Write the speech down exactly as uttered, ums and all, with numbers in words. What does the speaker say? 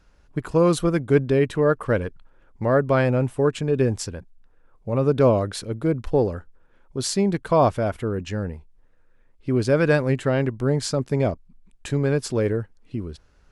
We close with a good day to our credit, marred by an unfortunate incident. One of the dogs, a good puller, was seen to cough after a journey. He was evidently trying to bring something up. Two minutes later, he was